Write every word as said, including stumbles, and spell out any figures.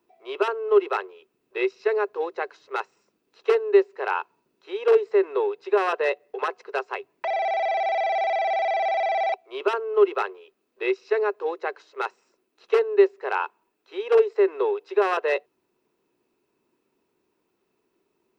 にばん乗り場に列車が到着します。危険ですから黄色い線の内側でお待ちください。にばん乗り場に列車が到着します。危険ですから黄色い線の内側で